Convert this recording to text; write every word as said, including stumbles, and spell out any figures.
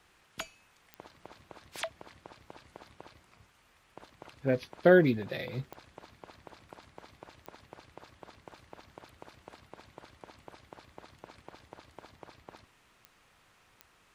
That's thirty today.